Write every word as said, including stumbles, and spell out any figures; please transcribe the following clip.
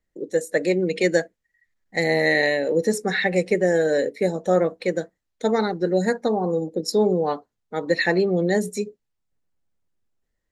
وتستجم كده، آه وتسمع حاجة كده فيها طرب كده. طبعا عبد الوهاب طبعا، وأم كلثوم وعبد الحليم والناس دي.